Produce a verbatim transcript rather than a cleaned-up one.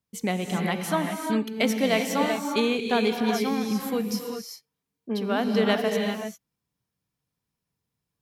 mais avec un accent. Donc, est-ce que l'accent est, par définition, une faute, tu vois, de la façon...